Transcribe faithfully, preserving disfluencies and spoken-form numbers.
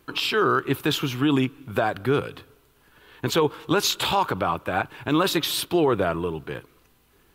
weren't sure if this was really that good. And so let's talk about that and let's explore that a little bit.